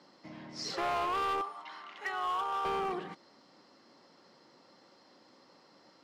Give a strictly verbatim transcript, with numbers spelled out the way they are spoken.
So beautiful.